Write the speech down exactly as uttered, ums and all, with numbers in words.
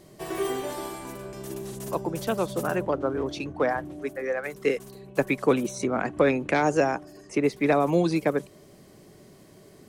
Ho cominciato a suonare quando avevo cinque anni, quindi veramente da piccolissima, e poi in casa si respirava musica perché